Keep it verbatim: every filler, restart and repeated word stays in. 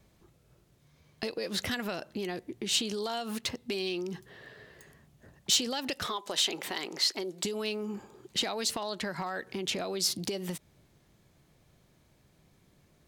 it, it was kind of a, you know, she loved being, she loved accomplishing things and doing, she always followed her heart, and she always did the